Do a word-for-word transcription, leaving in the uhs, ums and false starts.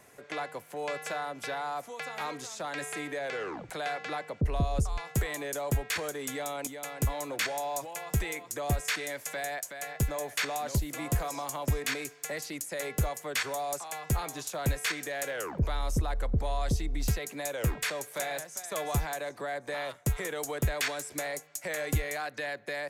Like a full-time job, I'm just trying to see that er. Clap like applause, bend it over, put a yawn on the wall. Thick, dark skin, fat, no flaws. She be coming home with me and she take off her drawers. I'm just trying to see that er. Bounce like a ball, she be shaking that er so fast. So I had to grab that, hit her with that one smack. Hell yeah, I dab that.